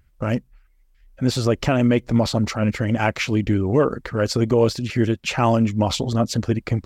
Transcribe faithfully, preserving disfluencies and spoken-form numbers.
right? And this is like, can I make the muscle I'm trying to train actually do the work, right? So the goal is to here to challenge muscles, not simply to com-